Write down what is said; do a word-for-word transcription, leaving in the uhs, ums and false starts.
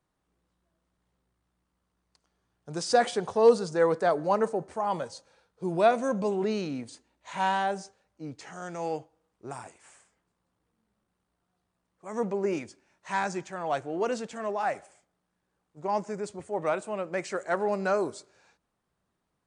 And the section closes there with that wonderful promise. Whoever believes has eternal life. Whoever believes has eternal life. Well, what is eternal life? We've gone through this before, but I just want to make sure everyone knows.